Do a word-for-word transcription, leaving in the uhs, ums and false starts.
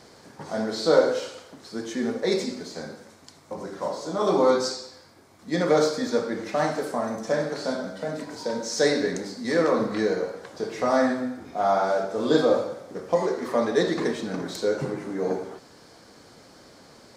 and research to the tune of eighty percent of the costs. In other words, universities have been trying to find ten percent and twenty percent savings year on year to try and uh, deliver the publicly funded education and research which we all